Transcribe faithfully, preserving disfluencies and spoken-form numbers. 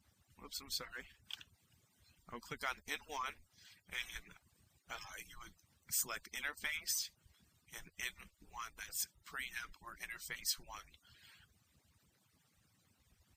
whoops, I'm sorry. I would click on int one, and uh, you would select interface and int one. That's preamp or interface one.